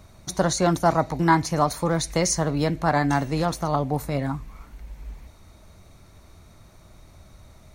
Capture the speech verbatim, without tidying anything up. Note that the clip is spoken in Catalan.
Les demostracions de repugnància dels forasters servien per a enardir els de l'Albufera.